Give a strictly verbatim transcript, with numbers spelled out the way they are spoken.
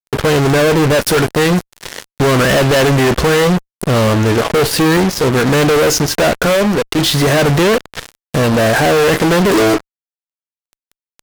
playing the melody, that sort of thing. You want to add that into your playing. Um, there's a whole series over at mando lessons dot com that teaches you how to do it, and I highly recommend it.